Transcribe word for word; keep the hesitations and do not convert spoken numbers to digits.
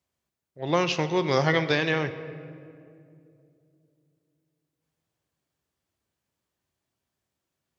والله مش موجود، ما ده حاجة مضايقاني أوي.